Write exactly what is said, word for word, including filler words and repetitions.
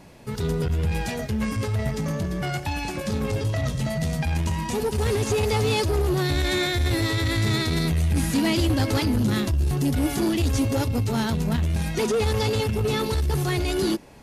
Omukwano kyenda byeguluma sibalimba gwanuma nigufuula ekigwagwagwagwa najiranga nenkubyamu akafaananyi